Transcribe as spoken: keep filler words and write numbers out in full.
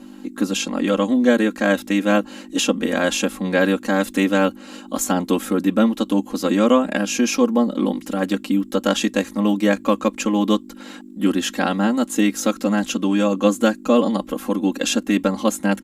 közösen a Jara Hungária Kft-vel és a bé á es ef Hungária Kft-vel. A szántóföldi bemutatókhoz a Jara elsősorban lombtrágya kijuttatási technológiákkal kapcsolódott. Gyuris Kálmán, a cég szaktanácsadója a gazdákkal a napraforgók esetében használt